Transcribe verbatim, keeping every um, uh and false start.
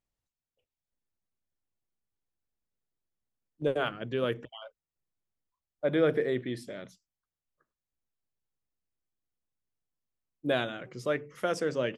Nah, I do like the, I do like the A P stats. No, no, because like professors like